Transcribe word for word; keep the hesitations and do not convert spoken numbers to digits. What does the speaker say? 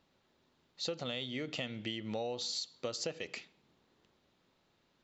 Certainly, you can be more specific.